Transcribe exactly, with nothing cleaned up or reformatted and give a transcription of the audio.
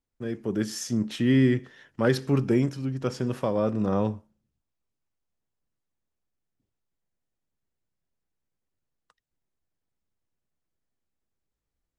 né, e poder se sentir mais por dentro do que está sendo falado na aula.